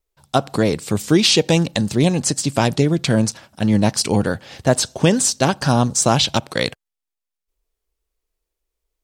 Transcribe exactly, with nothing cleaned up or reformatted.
upgrade for free shipping and three sixty-five day returns on your next order. That's quince.com slash upgrade.